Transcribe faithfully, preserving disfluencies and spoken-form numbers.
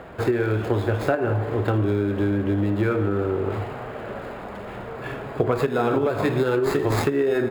C'est euh, transversal en termes de, de, de médium. Euh, pour passer de l'un à l'autre. C'est